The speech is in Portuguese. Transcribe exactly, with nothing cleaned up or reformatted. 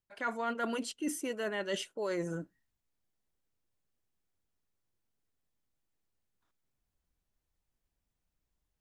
Que a avó anda muito esquecida, né, das coisas.